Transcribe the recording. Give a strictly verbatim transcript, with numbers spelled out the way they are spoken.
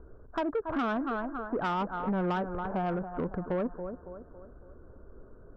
Had a good time? She asked in a light, careless sort of voice.